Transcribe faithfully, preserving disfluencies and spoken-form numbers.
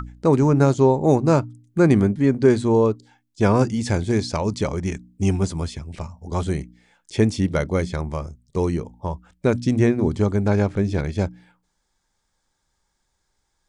那我就问他说，哦，那那你们面对说想要遗产税少缴一点，你有没有什么想法？我告诉你，千奇百怪想法都有、哦、那今天我就要跟大家分享一下